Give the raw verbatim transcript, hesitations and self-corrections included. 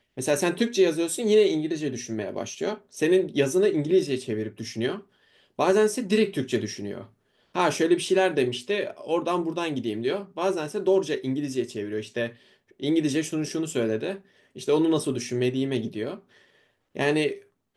Mesela sen Türkçe yazıyorsun, yine İngilizce düşünmeye başlıyor. Senin yazını İngilizce çevirip düşünüyor. Bazense direkt Türkçe düşünüyor. Ha şöyle bir şeyler demişti, oradan buradan gideyim diyor. Bazense doğruca İngilizceye çeviriyor. İşte İngilizce şunu şunu söyledi. İşte onu nasıl düşünmediğime gidiyor. Yani